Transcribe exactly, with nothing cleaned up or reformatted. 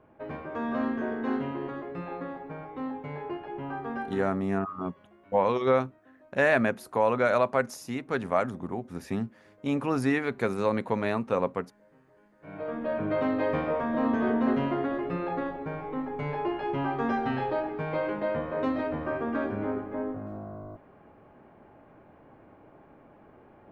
E a minha psicóloga, é, minha psicóloga, ela participa de vários grupos, assim, e inclusive, que às vezes ela me comenta, ela participa.